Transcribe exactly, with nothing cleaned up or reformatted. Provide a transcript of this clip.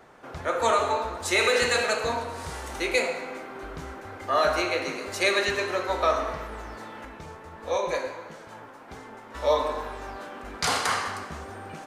रखो रखो, छह बजे तक रखो, ठीक है? हाँ ठीक है ठीक है, छह बजे तक रखो काम में। Okay okay.